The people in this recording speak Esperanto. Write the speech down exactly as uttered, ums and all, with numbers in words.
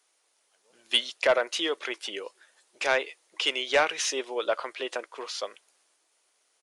Vi garantiu pri tio, kaj ke ni ja ricevu la kompletan kurson.